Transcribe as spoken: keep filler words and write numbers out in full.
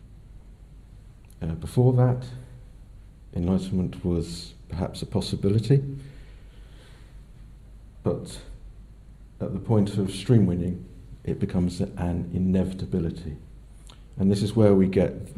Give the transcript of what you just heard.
Uh, before that, enlightenment was perhaps a possibility, but at the point of stream winning, it becomes an inevitability. And this is where we get